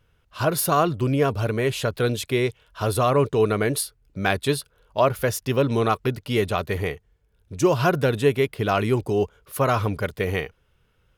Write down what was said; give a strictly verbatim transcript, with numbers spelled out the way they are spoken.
ہر سال دنیا بھر میں شطرنج کے ہزاروں ٹورنامنٹس، میچز اور فیسٹیول منعقد کیے جاتے ہیں جو ہر درجے کے کھلاڑیوں کو فراہم کرتے ہیں۔